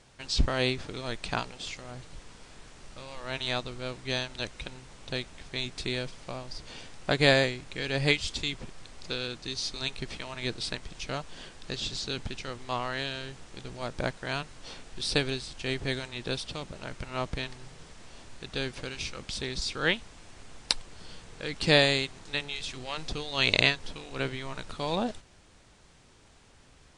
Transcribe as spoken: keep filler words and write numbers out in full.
spray for like Counter-Strike or any other Valve game that can take V T F files. Okay, go to H T T P the this link if you want to get the same picture. It's just a picture of Mario with a white background. Just save it as a JPEG on your desktop and open it up in Adobe Photoshop C S three. Okay, then use your one tool or your ant tool, whatever you want to call it.